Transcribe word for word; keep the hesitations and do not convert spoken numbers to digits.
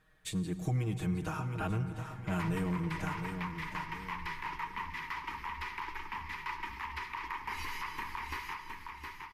이제 고민이 됩니다. 라는 아, 내용입니다. 내용입니다.